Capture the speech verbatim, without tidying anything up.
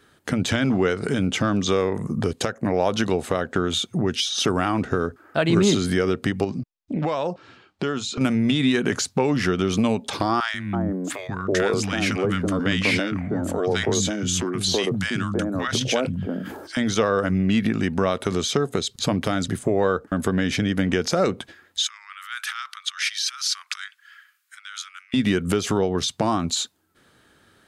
contend with in terms of the technological factors which surround her How do you versus mean? the other people. Well, there's an immediate exposure. There's no time for translation of information or for things to sort of seep in or to question. Things are immediately brought to the surface, sometimes before information even gets out. So an event happens or she says something, and there's an immediate visceral response.